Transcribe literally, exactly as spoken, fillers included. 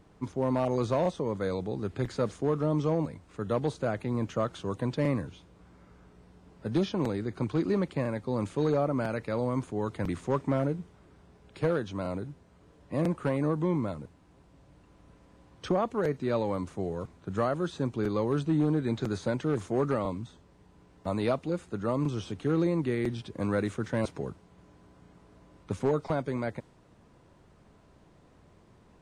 four model is also available that picks up four drums only for double stacking in trucks or containers. Additionally, the completely mechanical and fully automatic L O M four can be fork mounted, carriage mounted, and crane or boom mounted. To operate the L O M four, the driver simply lowers the unit into the center of four drums. On the uplift, the drums are securely engaged and ready for transport. The four clamping mechanism